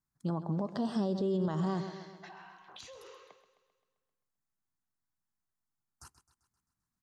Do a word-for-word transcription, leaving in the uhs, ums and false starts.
nhưng mà cũng có cái hay riêng mà ha.